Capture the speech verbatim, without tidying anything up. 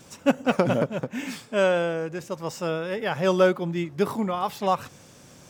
uh, dus dat was uh, ja, heel leuk om die, de groene afslag